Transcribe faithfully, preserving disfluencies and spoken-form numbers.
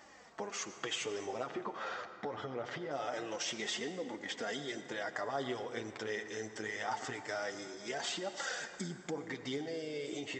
por su peso demográfico, por geografía lo sigue siendo porque está ahí entre a caballo entre, entre África y Asia, y porque tiene